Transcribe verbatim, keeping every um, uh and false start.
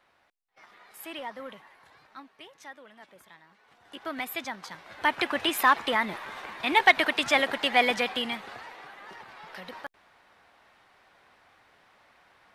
சரி அதை விடு, அவன் பேச்சாவது ஒழுங்கா பேசுறானா? இப்போ மெசேஜ் அமிச்சான், பட்டுக்குட்டி சாப்பிட்டியான்னு. என்ன பட்டுக்குட்டி செல்லக்குட்டி வெள்ளை ஜட்டின்னு? கடுப்பா